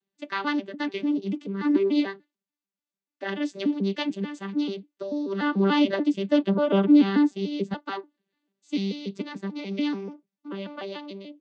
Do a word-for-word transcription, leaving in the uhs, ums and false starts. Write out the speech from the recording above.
Sekawan itu tadi nih, ini gimana ini ya? Terus menyembunyikan jenazahnya itu. Nah, mulai dari situ ada horornya si siapa? Si jenazahnya ini yang mayang-mayang ini.